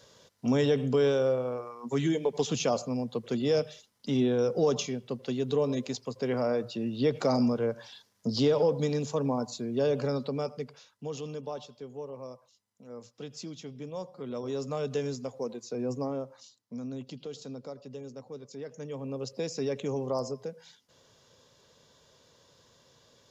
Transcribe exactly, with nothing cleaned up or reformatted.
Ми якби воюємо по-сучасному, тобто є і очі, тобто є дрони, які спостерігають, є камери, є обмін інформацією. Я як гранатометник можу не бачити ворога в приціл чи в бінокль, але я знаю, де він знаходиться, я знаю, на якій точці на карті, де він знаходиться, як на нього навестися, як його вразити.